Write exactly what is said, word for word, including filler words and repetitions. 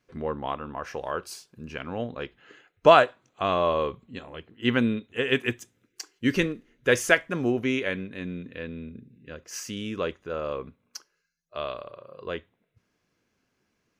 more modern martial arts in general. Like, but uh, you know, like even it, it's you can dissect the movie and and and like see like the uh like